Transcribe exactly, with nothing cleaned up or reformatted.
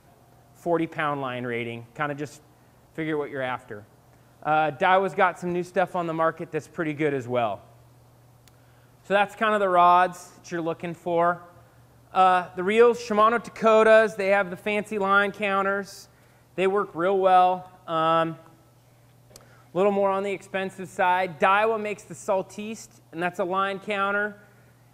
forty pound line rating. Kind of just figure what you're after. Uh, Daiwa's got some new stuff on the market that's pretty good as well. So that's kind of the rods that you're looking for. Uh, the reels, Shimano Takotas, they have the fancy line counters. They work real well. Um, a little more on the expensive side. Daiwa makes the Saltiste, and that's a line counter.